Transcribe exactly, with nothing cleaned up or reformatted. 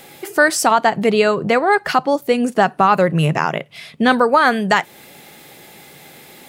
I first saw that video, there were a couple things that bothered me about it. Number one, that